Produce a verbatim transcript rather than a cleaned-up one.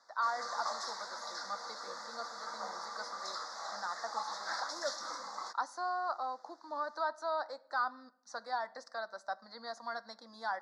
Art आपल्यासोबत असते, मग ते पेंटिंग असू दे, ते म्युझिक असू दे, नाटक असू दे, काही असू दे. असं खूप महत्त्वाचं एक काम सगळे आर्टिस्ट करत असतात. म्हणजे मी असं म्हणत नाही की मी आर्ट